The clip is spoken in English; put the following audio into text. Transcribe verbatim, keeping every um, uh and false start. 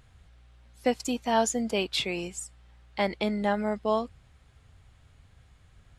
Fifty thousand date trees, and innumerable